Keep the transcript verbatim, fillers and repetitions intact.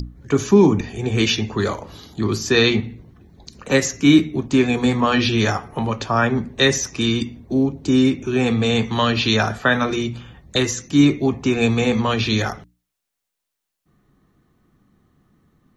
The food in Haitian Creole. You will say, est-ce que ou te reme manger a? One more time. Est-ce que ou te reme manger a? Finally, est-ce que ou te reme manger a?